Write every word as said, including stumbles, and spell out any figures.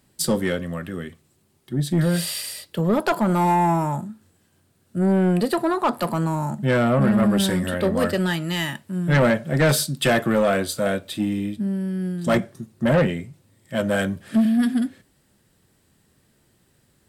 Sylvia anymore, do we? Do we see her? どうだったかなうん、出てこなかったかな Yeah, I don't remember seeing her anymore. ちょっと覚えてないね。うん、anyway, I guess Jack realized that he liked Mary, and then